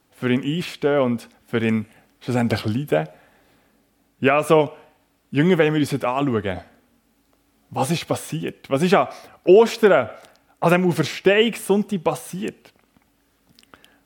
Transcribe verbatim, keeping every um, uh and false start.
für ihn einstehen und für ihn schlussendlich leiden. Ja, also, Jünger, wollen wir uns heute anschauen. Was ist passiert? Was ist an Ostern, an diesem Auferstehungssonntag passiert?